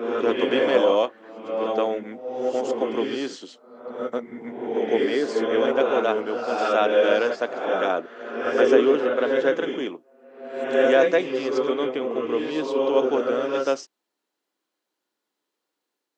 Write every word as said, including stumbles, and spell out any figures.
já estou bem melhor. Então, com os compromissos, no começo eu ainda acordava meio cansado, ainda era sacrificado. Mas aí hoje, para mim, já é tranquilo. E até em dias que eu não tenho compromisso, eu estou acordando e está